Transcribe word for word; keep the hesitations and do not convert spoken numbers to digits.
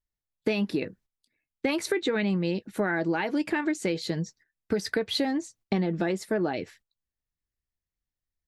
Thank you. Thanks for joining me for our lively conversations, prescriptions, and advice for life.